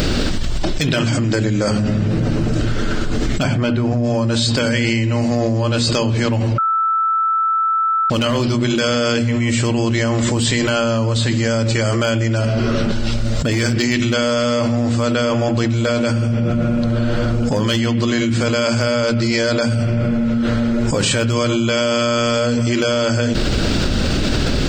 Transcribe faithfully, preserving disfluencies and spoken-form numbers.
إن الحمد لله نحمده ونستعينه ونستغفره ونعوذ بالله من شرور أنفسنا وسيئات أعمالنا من يهده الله فلا مضل له ومن يضلل فلا هادي له وأشهد أن لا إله إلا